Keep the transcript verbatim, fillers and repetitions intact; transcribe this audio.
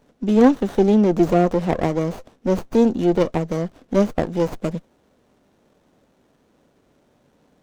Beyond fulfilling the desire to help others, the still yielded other less obvious benefit.